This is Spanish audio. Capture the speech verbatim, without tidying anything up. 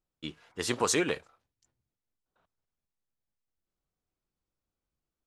Y es imposible.